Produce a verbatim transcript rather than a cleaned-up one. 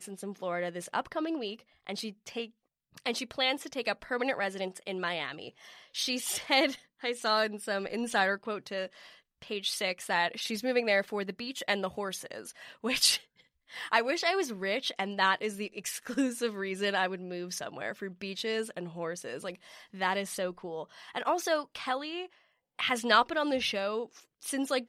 in Florida this upcoming week, and she take and she plans to take up permanent residence in Miami. She said, I saw in some insider quote to Page Six, that she's moving there for the beach and the horses, which I wish I was rich and that is the exclusive reason I would move somewhere, for beaches and horses. Like, that is so cool. And also, Kelly has not been on the show since like